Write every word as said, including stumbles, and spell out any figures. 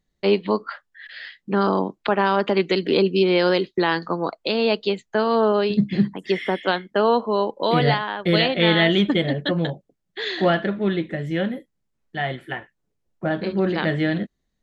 Facebook, no paraba de salir del vi- el video del flan, como, hey, aquí estoy, aquí está tu antojo, Era, hola, era, era buenas, literal como cuatro publicaciones, la del flan. Cuatro el flan. publicaciones.